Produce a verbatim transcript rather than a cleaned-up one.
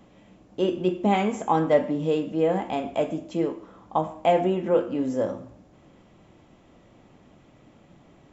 it depends on the behaviour and attitude of every road user